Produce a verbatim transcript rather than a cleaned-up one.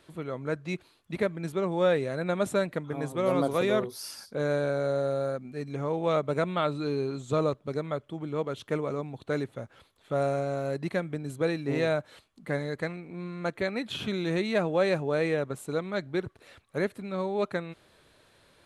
في العملات دي دي كان بالنسبه له هوايه. يعني انا مثلا كان اه بالنسبه لي وانا جمع صغير الفلوس. آه اللي هو بجمع ز- الزلط، بجمع الطوب اللي هو باشكال والوان مختلفه. فدي كان بالنسبه لي اللي مم. هي كان كان ما كانتش اللي هي هوايه هوايه، بس لما كبرت عرفت ان هو كان